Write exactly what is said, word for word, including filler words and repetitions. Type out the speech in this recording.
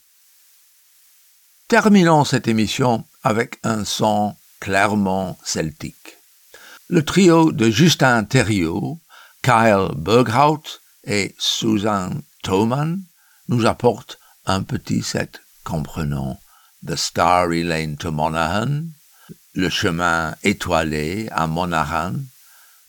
Terminons cette émission avec un son clairement celtique. Le trio de Justin Thériault, Kyle Berghout et Susan Thoman nous apporte un petit set comprenant The Starry Lane to Monaghan, Le chemin étoilé à Monaghan,